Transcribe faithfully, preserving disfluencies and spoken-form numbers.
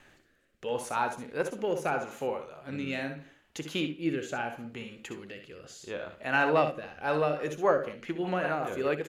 Both sides, that's what both sides are for, though. In the end, to keep either side from being too ridiculous. Yeah. And I love that. I love it's working. People might not yeah. feel like it's